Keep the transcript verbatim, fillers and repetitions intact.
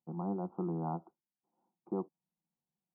El tema de la soledad que